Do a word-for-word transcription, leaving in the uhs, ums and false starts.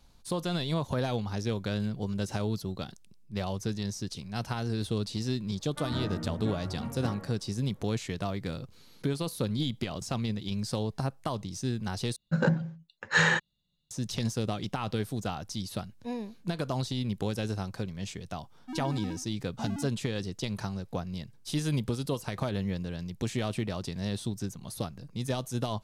说真的，因为回来我们还是有跟我们的财务主管聊这件事情，那他是说，其实你就专业的角度来讲，这堂课其实你不会学到一个，比如说损益表上面的营收，它到底是哪些是牵涉到一大堆复杂的计算，嗯，那个东西你不会在这堂课里面学到，教你的是一个很正确而且健康的观念。其实你不是做财会人员的人，你不需要去了解那些数字怎么算的，你只要知道